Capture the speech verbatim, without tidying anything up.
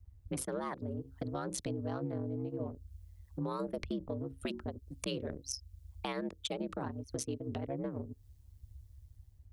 Miss Aladley had once been well known in New York among the people who frequent the theaters, and Jenny Brice was even better known.